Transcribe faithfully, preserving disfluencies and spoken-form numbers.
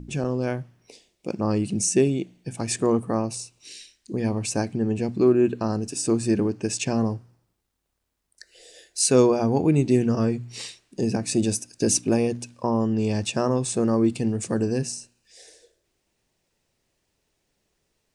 channel there. But now you can see, if I scroll across, we have our second image uploaded and it's associated with this channel. So uh, what we need to do now is actually just display it on the uh, channel. So now we can refer to this.